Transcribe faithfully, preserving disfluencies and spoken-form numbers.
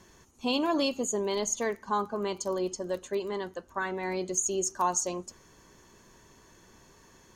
Pain relief is administered concomitantly to the treatment of the primary disease-causing